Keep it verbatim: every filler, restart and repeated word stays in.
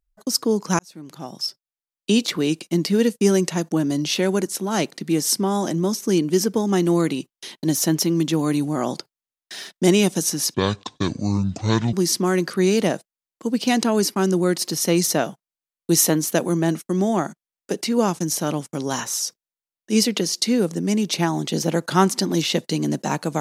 School Classroom Calls. Each week, intuitive feeling-type women share what it's like to be a small and mostly invisible minority in a sensing majority world. Many of us suspect that we're incredibly smart and creative, but we can't always find the words to say so. We sense that we're meant for more, but too often settle for less. These are just two of the many challenges that are constantly shifting in the back of our